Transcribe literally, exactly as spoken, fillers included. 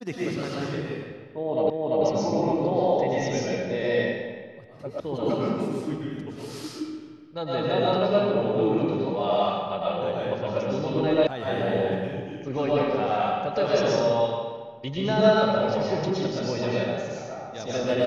できました。そうなんです。僕のテニスをやってて、そうなんです。なんで、なんとなくのルールとかは、なんか、どのぐらいがすごいとか、例えばその、ビギナーだったら初期ってすごいじゃないですか。それなり